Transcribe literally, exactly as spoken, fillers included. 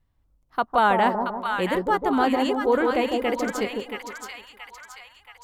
அப்பாடா, எதிர்பார்த்த மாதிரியே பொருள் கைக்கு கிடைச்சிடுச்சு.